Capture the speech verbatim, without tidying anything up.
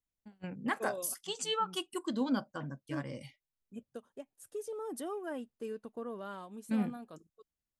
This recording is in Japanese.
うん、なんか、そう。築地は結局どうなったんだっけ、あうん。れ。えっと、いや、築島場外っていうところは、お店うん。はなんか残っ